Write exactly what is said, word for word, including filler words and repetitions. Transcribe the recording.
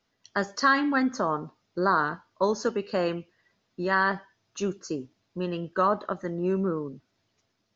As time went on, La also became Ya-Djuhty, meaning God of the New Moon.